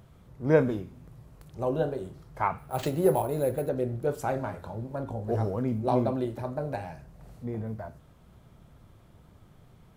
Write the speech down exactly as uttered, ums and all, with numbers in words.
เลื่อนไปอีกเราเลื่อนไปอีกครับสิ่งที่จะบอกนี่เลยก็จะเป็นเว็บไซต์ใหม่ของมั่นคงนะครับเราดำริทำตั้งแต่นี่ตั้งแต่